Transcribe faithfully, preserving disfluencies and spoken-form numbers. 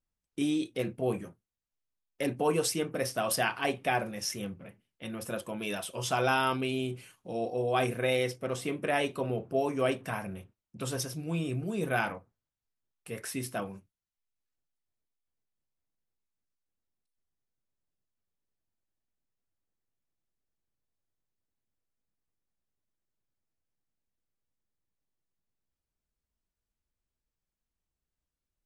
Y el pollo. El pollo siempre está, o sea, hay carne siempre en nuestras comidas, o salami, o, o hay res, pero siempre hay como pollo, hay carne. Entonces es muy, muy raro que exista uno.